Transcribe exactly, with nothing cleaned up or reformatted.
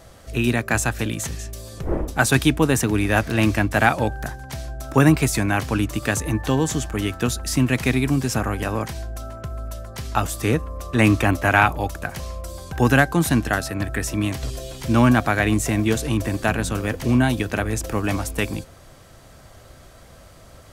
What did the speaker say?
e ir a casa felices. A su equipo de seguridad le encantará Okta. Pueden gestionar políticas en todos sus proyectos sin requerir un desarrollador. A usted le encantará Okta. Podrá concentrarse en el crecimiento, no en apagar incendios e intentar resolver una y otra vez problemas técnicos.